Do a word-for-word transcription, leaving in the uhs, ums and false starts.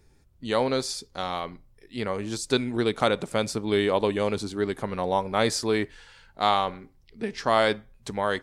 Jonas, um, you know, he just didn't really cut it defensively, although Jonas is really coming along nicely. Um, they tried Damari